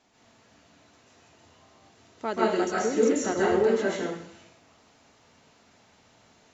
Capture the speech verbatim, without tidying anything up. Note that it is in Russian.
падает кастрюля со второго этажа